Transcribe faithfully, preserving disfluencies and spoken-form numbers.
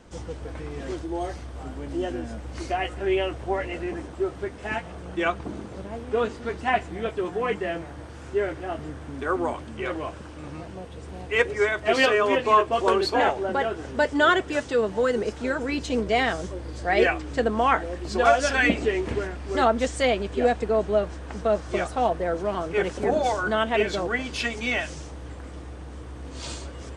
There's more. Yeah, there's the guys coming out of port and they do a quick tack. Yep. Those quick tacks, if you have to avoid them, they're impounded. They're wrong. They're yep. wrong. Mm-hmm. If you have to sail have, above close haul. But, but not if you have to avoid them. If you're reaching down, right, yeah. to the mark. So no, let's say, reaching, we're, we're, no, I'm just saying, if you yeah. have to go above, above close yeah. haul, they're wrong. If but if you're not having to go reaching in,